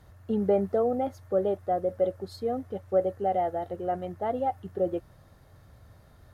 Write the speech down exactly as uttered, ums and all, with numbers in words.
Inventó una espoleta de percusión que fue declarada reglamentaria y proyectada.